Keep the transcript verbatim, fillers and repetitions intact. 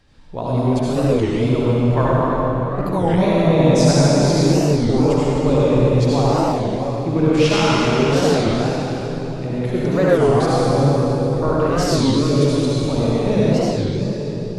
While he was playing the Lincoln Park, a man sat on his own porch to play with his wife. He would have shot her with a knife, and could the Red Fox have known the part he was playing with?